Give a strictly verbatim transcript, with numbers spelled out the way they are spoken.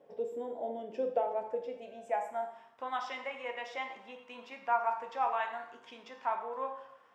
ordusunun onuncu dağıtıcı diviziyasının Tonaşendə yerləşən yeddinci dağıtıcı alayının ikinci taburu